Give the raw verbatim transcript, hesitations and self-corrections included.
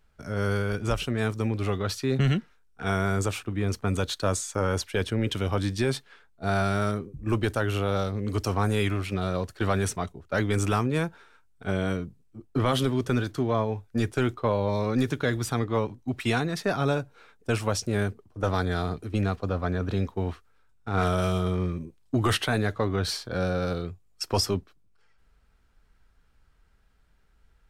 Zawsze miałem w domu dużo gości. Mhm. Zawsze lubiłem spędzać czas z przyjaciółmi, czy wychodzić gdzieś. Lubię także gotowanie i różne odkrywanie smaków, tak? Więc dla mnie ważny był ten rytuał nie tylko, nie tylko jakby samego upijania się, ale też właśnie podawania wina, podawania drinków, ugoszczenia kogoś w sposób